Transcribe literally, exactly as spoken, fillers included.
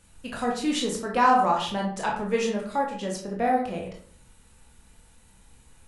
Cartouches for Gavroche meant a provision of cartridges for the barricade.